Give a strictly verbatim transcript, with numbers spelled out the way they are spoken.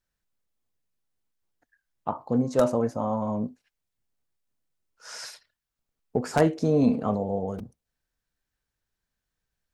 あ、こんにちは、沙織さん。僕最近、あの、